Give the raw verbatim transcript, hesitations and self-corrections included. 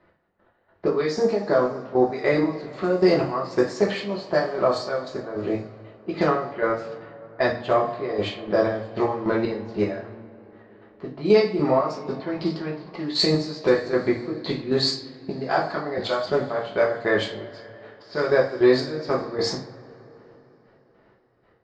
The Western Cape government will be able to further enhance the exceptional standard of service delivery, economic growth, and job creation that have drawn millions here. The D A demands that the twenty twenty-two census data be put to use in the upcoming adjustment budget applications so that the residents of the Western